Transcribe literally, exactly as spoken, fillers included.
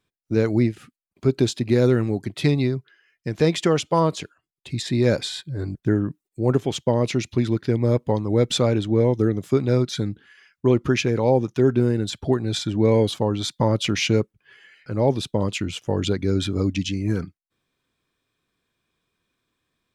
that we've put this together and will continue. And thanks to our sponsor, T C S. And they're wonderful sponsors. Please look them up on the website as well. They're in the footnotes, and really appreciate all that they're doing and supporting us as well as far as the sponsorship and all the sponsors as far as that goes of O G G N.